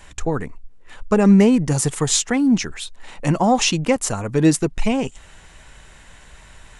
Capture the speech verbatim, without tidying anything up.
torting. But a maid does it for strangers, and all she gets out of it is the pay.